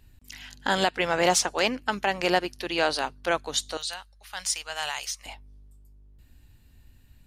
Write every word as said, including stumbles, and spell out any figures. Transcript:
En la primavera següent emprengué la victoriosa, però costosa, ofensiva de l'Aisne.